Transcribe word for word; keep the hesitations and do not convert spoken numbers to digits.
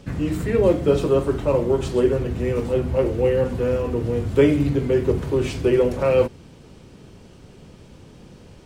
Do you feel like that sort of effort kind of works later in the game and might, might wear them down to when they need to make a push they don't have?